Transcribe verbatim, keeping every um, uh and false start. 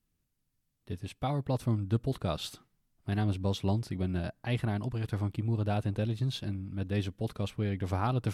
Dit is Power Platform, de podcast. Mijn naam is Bas Land, ik ben de eigenaar en oprichter van Kimura Data Intelligence en met deze podcast probeer ik de verhalen te